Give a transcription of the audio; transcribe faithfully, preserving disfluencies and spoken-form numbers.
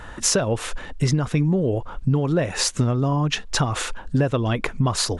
itself is nothing more nor less than a large, tough, leather-like muscle.